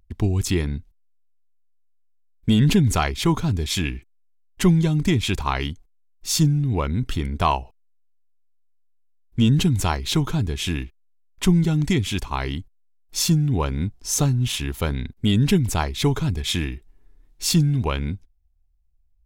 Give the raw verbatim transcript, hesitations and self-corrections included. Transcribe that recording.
播间。您正在收看的是中央电视台新闻频道。您正在收看的是中央电视台新闻三十分。您正在收看的是新闻。